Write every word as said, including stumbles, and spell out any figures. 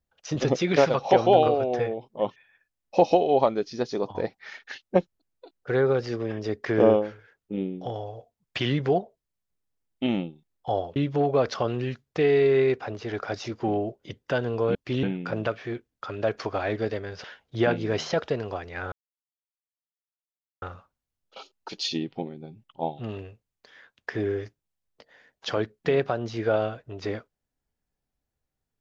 진짜 찍을 그래서 수밖에 없는 것 같아. 호호, 어, 호호 하는데 진짜 어. 찍었대. 그래가지고 이제 그, 어, 음, 어, 빌보? 음, 어, 빌보가 전대 반지를 음, 가지고 있다는 걸 빌 음, 간달프, 간달프가 알게 되면서 이야기가 음. 시작되는 거 아니야. 그치, 보면은, 어, 음, 그 절대 음, 반지가 이제